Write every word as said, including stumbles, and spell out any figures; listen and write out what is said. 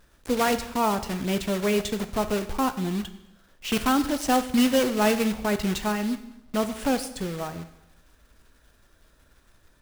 the white hart and made her way to the proper apartment, she found herself neither arriving quite in time, nor the first to arrive.